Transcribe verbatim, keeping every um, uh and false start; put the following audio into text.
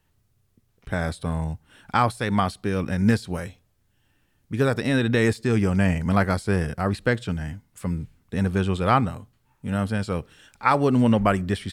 passed on, I'll say my spiel in this way. Because at the end of the day, it's still your name. And like I said, I respect your name from the individuals that I know. You know what I'm saying? So I wouldn't want nobody disrespect